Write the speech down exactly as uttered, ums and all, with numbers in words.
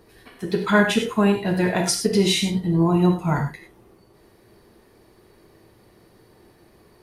the departure point of their expedition in Royal Park.